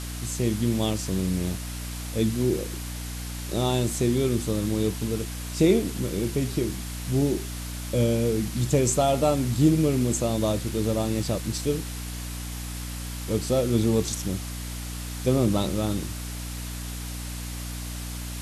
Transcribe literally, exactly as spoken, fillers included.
Bir sevgim var sanırım ya. E bu aynen seviyorum sanırım o yapıları. Şey e, peki bu e, gitaristlerden Gilmour mı sana daha çok özel an yaşatmıştır? Yoksa Roger Waters mı? Değil mi? Ben, ben